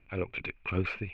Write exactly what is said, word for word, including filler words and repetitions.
I looked at it closely.